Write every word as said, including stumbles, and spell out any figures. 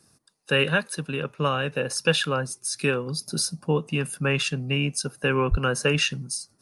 They actively apply their specialized skills to support the information needs of their organizations.